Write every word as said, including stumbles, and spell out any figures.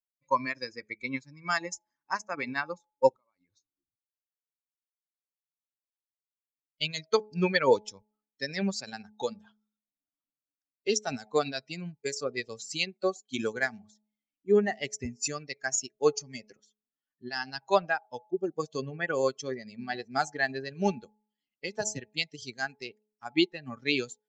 comer desde pequeños animales hasta venados o caballos. En el top número ocho tenemos a la anaconda. Esta anaconda tiene un peso de doscientos kilogramos y una extensión de casi ocho metros. La anaconda ocupa el puesto número ocho de animales más grandes del mundo. Esta serpiente gigante habita en los ríos